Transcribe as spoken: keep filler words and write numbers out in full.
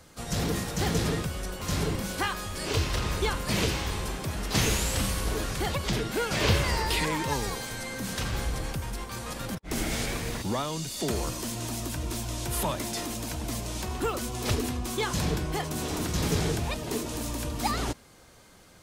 K O. Round four. Fight.